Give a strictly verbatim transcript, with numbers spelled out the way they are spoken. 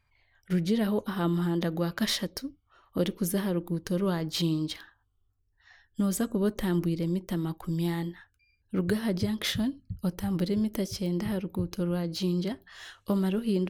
rugiraho aha muhanda gwa kashatu orikuza aha ruguuto rwa Jinja nooza kuba otambwire mita makumi ana. Ruga aha junction otambure mita kyenda aha ruguuto rwa Jinja omare ohindure